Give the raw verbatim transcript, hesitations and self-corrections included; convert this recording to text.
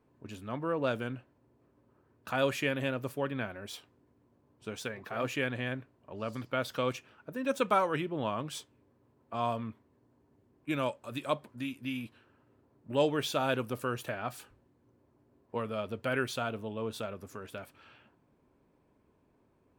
which is number eleven, Kyle Shanahan of the forty-niners. So they're saying okay. Kyle Shanahan, eleventh best coach. I think that's about where he belongs. Um, you know, the up the the lower side of the first half, or the the better side of the lowest side of the first half.